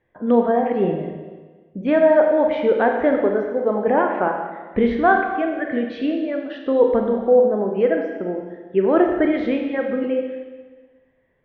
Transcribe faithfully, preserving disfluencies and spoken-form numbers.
Новое время. Делая общую оценку заслугам графа, пришла к тем заключениям, что по духовному ведомству его распоряжения были